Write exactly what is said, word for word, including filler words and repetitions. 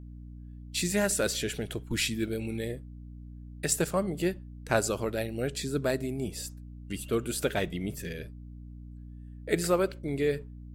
چیزی هست از چشم تو پوشیده بمونه؟ استفان میگه تظاهر در این مورد چیز بدی نیست. ویکتور دوست قدیمیته. الیزابت میگه